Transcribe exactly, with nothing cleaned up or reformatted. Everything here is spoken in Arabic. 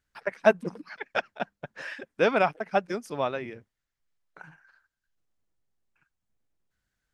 محتاج حد. دايما احتاج حد ينصب عليا.